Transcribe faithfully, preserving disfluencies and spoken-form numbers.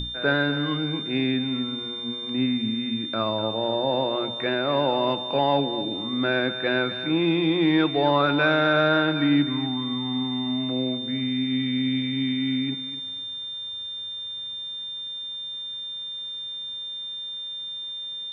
إني أراك وقومك في ضلال مبين